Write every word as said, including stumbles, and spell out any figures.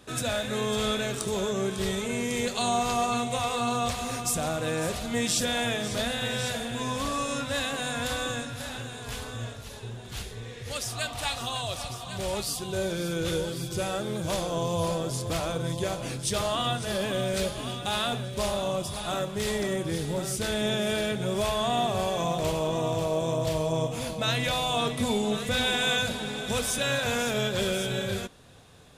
تنور خونی آقا سرت میشه مهمونه. مسلم تنهاست مسلم تنهاست برگرد جان عباس امیر حسین و میا کوفه حسین.